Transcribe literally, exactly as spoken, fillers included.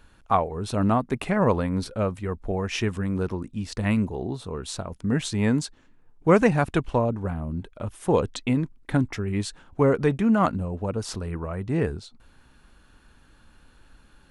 Ours are not the carolings of your poor shivering little East Angles or South Mercians, where they have to plod round afoot in countries where they do not know what a sleigh ride is.